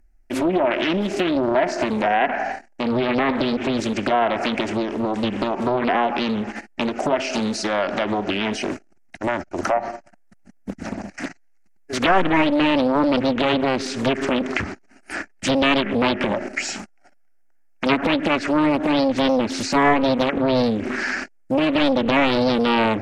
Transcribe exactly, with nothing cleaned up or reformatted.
If we are anything less than that, then we are not being pleasing to God, I think, as we will be borne out in, in the questions uh, that will be answered. Amen. Okay. As God made man and woman, He gave us different genetic makeups. And I think that's one of the things in the society that we live in today, and uh,